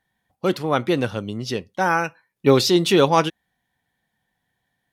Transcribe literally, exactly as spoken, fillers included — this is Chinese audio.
会突然变得很明显。大家有兴趣的话就